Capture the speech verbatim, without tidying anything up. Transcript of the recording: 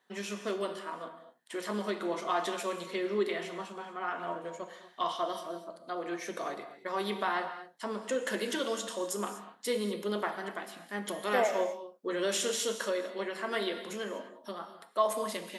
就是会问他们，就是他们会跟我说啊，这个时候你可以入一点什么什么什么啦，那我就说哦，好的好的好的，那我就去搞一点。然后一般他们就肯定这个东西投资嘛，建议你不能百分之百听，但总的来说我觉得是是可以的。我觉得他们也不是那种很高风险偏